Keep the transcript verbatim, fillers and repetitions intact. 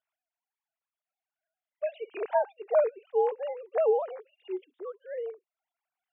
But if you have to go before then, go on and pursue your dream.